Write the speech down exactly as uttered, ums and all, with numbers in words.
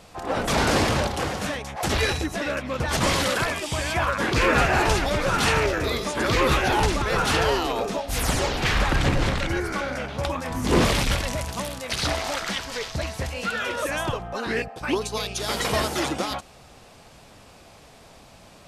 Get you for that, motherfucker! Nice shot! Looks like Jack's boss is about